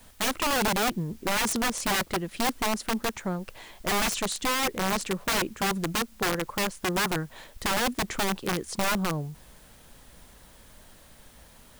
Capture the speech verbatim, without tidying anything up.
After they had eaten, Elizabeth selected a few things from her trunk, and Mister Stewart and Mister White drove the buckboard across the river to leave the trunk in its new home.